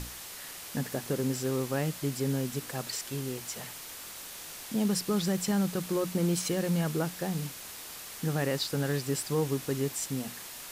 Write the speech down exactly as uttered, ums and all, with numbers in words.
над которыми завывает ледяной декабрьский ветер. Небо сплошь затянуто плотными серыми облаками. Говорят, что на Рождество выпадет снег.